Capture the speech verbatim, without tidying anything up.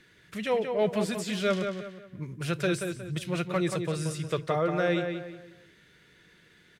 Powiedział o opozycji, że, że to jest być może koniec opozycji totalnej.